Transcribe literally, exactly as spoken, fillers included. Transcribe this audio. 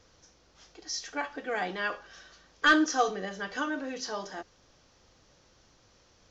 Get a scrap of grey. Now, Anne told me this, and I can't remember who told her.